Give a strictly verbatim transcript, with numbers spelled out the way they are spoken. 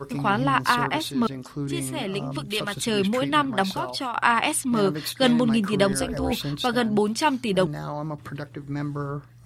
Chứng khoán là a ét em chia sẻ lĩnh vực điện mặt trời mỗi năm đóng góp cho a ét em gần một nghìn tỷ đồng doanh thu và gần bốn trăm tỷ đồng